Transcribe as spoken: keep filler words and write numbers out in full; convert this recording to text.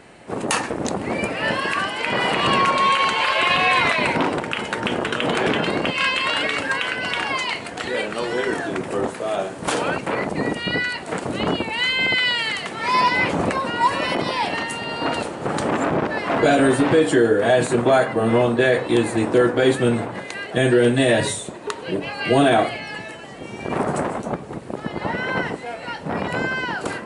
Batter is the pitcher, Ashton Blackburn. On deck is the third baseman, Andrea Ness. One out.